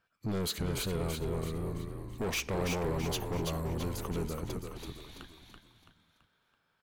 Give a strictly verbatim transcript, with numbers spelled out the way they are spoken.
Nu ska vi fira vår årsdag imorgon och skåla och det går vidare till det.